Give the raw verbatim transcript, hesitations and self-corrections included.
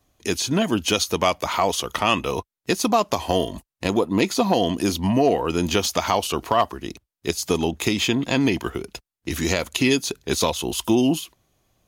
It's never just about the house or condo. It's about the home. And what makes a home is more than just the house or property. It's the location and neighborhood. If you have kids, it's also schools,